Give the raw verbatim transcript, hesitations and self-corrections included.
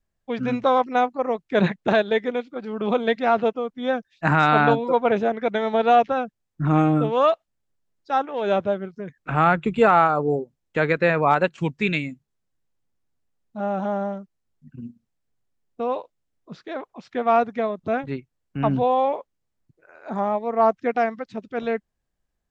कुछ दिन हम्म। तो वो अपने आप को रोक के रखता है, लेकिन उसको झूठ बोलने की आदत होती है और हाँ लोगों तो को परेशान करने में मजा आता है। तो हाँ वो चालू हो जाता है फिर से। हाँ, क्योंकि आ, वो क्या कहते हैं, वो आदत छूटती नहीं है। हाँ हाँ हाँ। हम्म, तो उसके उसके बाद क्या होता है। जी। अब हम्म। वो, हाँ वो रात के टाइम पे छत पे लेट